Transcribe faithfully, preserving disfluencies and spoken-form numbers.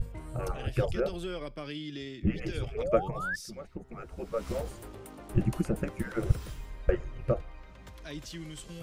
Euh, il fait quatorze heures à Paris, il est huit heures en vacances. Moi je trouve qu'on a trop de vacances. Et du coup ça fait que euh, Haïti part. Haïti où nous serons